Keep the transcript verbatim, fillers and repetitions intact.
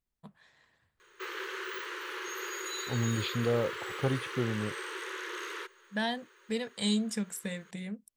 Onun dışında kokoreç bölümü. Ben benim en çok sevdiğim